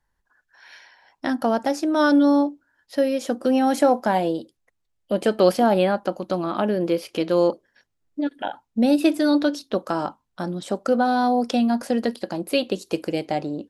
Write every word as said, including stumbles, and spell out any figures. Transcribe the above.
なんか私もあの、そういう職業紹介をちょっとお世話になったことがあるんですけど、なんか面接の時とか、あの、職場を見学する時とかについてきてくれたり